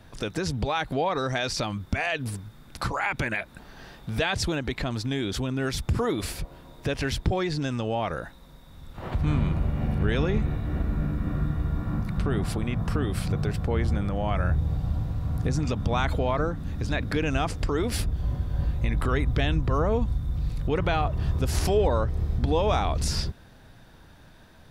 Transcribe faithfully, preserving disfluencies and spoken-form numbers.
that this black water has some bad crap in it. That's when it becomes news, when there's proof that there's poison in the water. Hmm, really? Proof. We need proof that there's poison in the water. Isn't the black water, isn't that good enough proof in Great Bend Borough? What about the four blowouts?